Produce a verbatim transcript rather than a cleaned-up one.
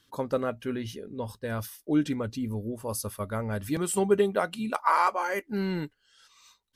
kommt dann natürlich noch der ultimative Ruf aus der Vergangenheit. Wir müssen unbedingt agil arbeiten.